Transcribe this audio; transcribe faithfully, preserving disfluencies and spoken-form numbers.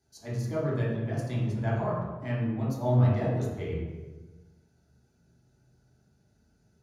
I discovered that investing isn't that hard. And once all my debt was paid,